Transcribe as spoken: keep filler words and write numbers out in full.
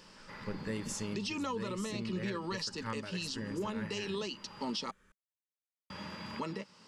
what they've seen. Did you know that a man can be arrested if he's one day late on child? One day.